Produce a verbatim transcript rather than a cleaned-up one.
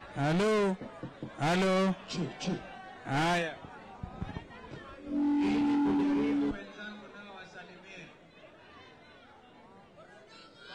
Halo, halo. Haya, ili kujaribu wenzangu nao wasalimie.